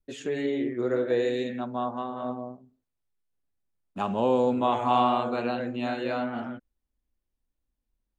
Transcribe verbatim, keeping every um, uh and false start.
श्री गुरवे नमः। नमो महावरण्याय